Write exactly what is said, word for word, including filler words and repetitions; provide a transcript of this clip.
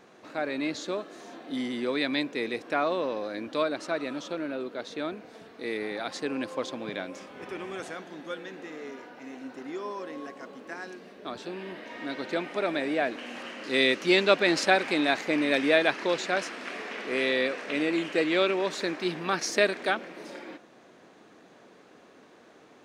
Trabajar en eso y obviamente el Estado en todas las áreas, no solo en la educación, eh, hacer un esfuerzo muy grande. ¿Estos números se dan puntualmente en el interior, en la capital? No, es un, una cuestión promedial. Eh, tiendo a pensar que en la generalidad de las cosas, eh, en el interior vos sentís más cerca